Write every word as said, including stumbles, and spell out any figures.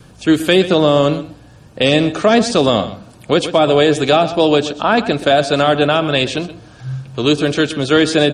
through faith alone in Christ alone, which, by the way, is the gospel which I confess in our denomination, the Lutheran Church Missouri Synod